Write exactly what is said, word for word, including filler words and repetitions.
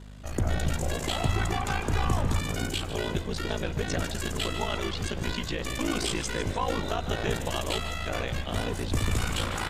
Acolo unde cum spuneam, Elveția în aceste grupări nu a reușit să câștige. Plus este fault dată de Barov, care are deci